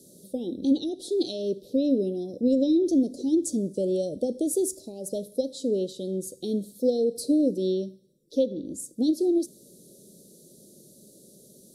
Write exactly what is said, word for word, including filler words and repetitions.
From. In option A, prerenal, we learned in the content video that this is caused by fluctuations in flow to the kidneys. Once you understand